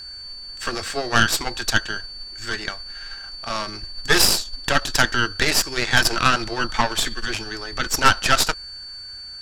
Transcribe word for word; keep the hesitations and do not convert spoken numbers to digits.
for the four-wire smoke detector video. Um, this duct detector basically has an onboard power supervision relay, but it's not just a